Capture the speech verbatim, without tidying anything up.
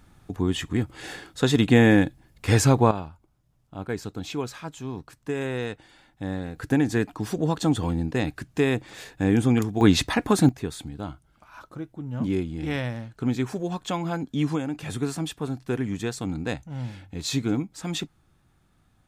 보여지고요. 사실 이게 개사과가 있었던 시월 사주 그때 에, 그때는 이제 그 후보 확정 전인데 그때 에, 윤석열 후보가 이십팔 퍼센트였습니다. 아, 그랬군요. 예, 예. 예. 그럼 이제 후보 확정한 이후에는 계속해서 삼십 퍼센트대를 유지했었는데 음. 에, 지금 삼십